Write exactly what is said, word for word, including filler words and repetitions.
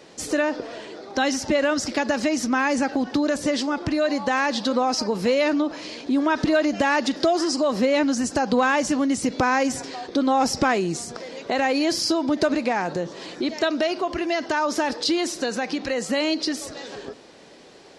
Nós esperamos que cada vez mais a cultura seja uma prioridade do nosso governo e uma prioridade de todos os governos estaduais e municipais do nosso país. Era isso, muito obrigada. E também cumprimentar os artistas aqui presentes,